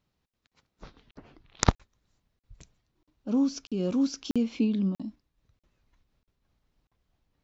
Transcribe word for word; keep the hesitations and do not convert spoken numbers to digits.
русские русские фильмы